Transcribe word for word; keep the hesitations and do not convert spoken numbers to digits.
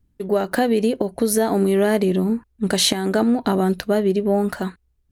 Gwa kabiri okuza omu irwariro nkashangamu abantu babiri bonka.